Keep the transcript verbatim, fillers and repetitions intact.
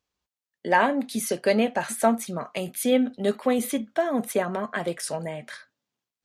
L'âme qui se connaît par sentiment intime ne coïncide pas entièrement avec son être.